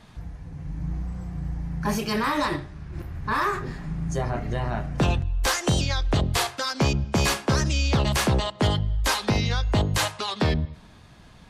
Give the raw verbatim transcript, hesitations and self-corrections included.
Kasih kenangan? Hah? Jahat-jahat.